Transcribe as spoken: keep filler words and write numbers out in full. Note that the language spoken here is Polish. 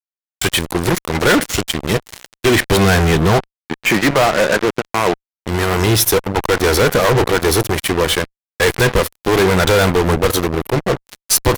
przecinku wróżką, wręcz przeciwnie. Kiedyś poznałem jedną, siedziba E D T V miała miejsce obok Radia Z, a obok Radia Z mieściła się knajpa, w której menadżerem był mój bardzo dobry kumpel. Spod